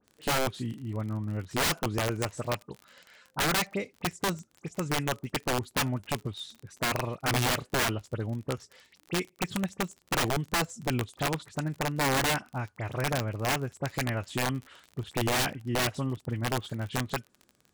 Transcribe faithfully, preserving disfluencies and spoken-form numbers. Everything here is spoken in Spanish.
y, y bueno, universidad, pues ya desde hace rato. Ahora, ¿qué, qué, estás, ¿qué estás viendo a ti que te gusta mucho pues estar abierto a las preguntas? ¿Qué, ¿Qué son estas preguntas de los chavos que están entrando ahora a carrera, verdad? De esta generación, pues que ya, ya son los primeros, generación Z,